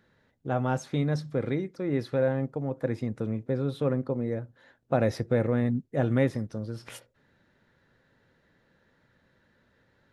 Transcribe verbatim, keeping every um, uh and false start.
La más fina, su perrito, y eso eran como trescientos mil pesos solo en comida para ese perro en, al mes. Entonces,